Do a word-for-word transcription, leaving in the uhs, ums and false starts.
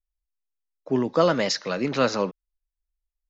Col·locar la mescla dins les albardes.